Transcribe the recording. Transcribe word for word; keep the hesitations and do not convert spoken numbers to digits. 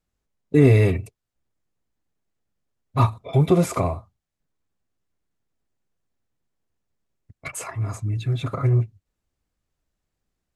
ええ、あ、本当ですか？かかります。めちゃめちゃかかります。